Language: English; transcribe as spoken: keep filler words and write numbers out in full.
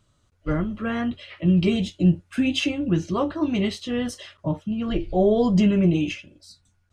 Wurmbrand engaged in preaching with local ministers of nearly all denominations.